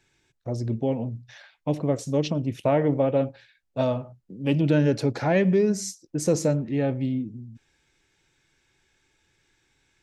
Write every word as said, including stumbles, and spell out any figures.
quasi geboren und aufgewachsen in Deutschland. Und die Frage war dann, äh, wenn du dann in der Türkei bist, ist das dann eher wie